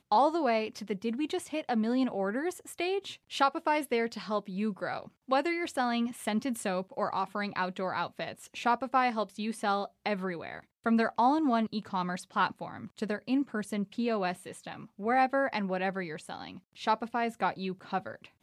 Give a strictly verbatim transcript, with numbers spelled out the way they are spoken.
all the way to the did we just hit a million orders stage? Shopify's there to help you grow. Whether you're selling scented soap or offering outdoor outfits, Shopify helps you sell everywhere. From their all-in-one e-commerce platform to their in-person P O S system, wherever and whatever you're selling, Shopify's got you covered.